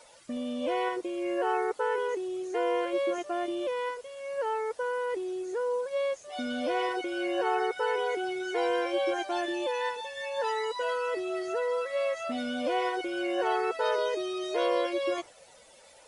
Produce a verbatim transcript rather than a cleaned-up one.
Me and you are buddies, and my buddy and you are buddies. Oh yes, me and you are buddies, and my buddy and you are buddies. Oh yes, me and you are buddies, and my